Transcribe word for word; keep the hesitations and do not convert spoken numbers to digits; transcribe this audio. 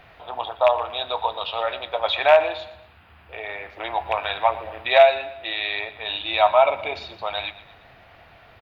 Nos hemos estado reuniendo con los organismos internacionales, eh, estuvimos con el Banco Mundial eh, el día martes y con el